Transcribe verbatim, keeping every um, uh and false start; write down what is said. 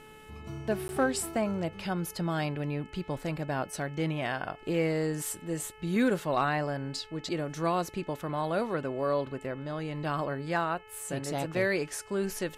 The first thing that comes to mind when you people think about Sardinia is this beautiful island which, you know, draws people from all over the world with their million-dollar yachts, and exactly. It's a very exclusive